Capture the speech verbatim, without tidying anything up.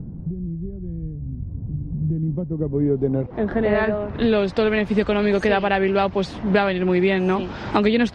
Ni idea de, del impacto que ha podido tener. En general, los, todo el beneficio económico que sí. da para Bilbao, pues va a venir muy bien, ¿no? Sí. Aunque yo no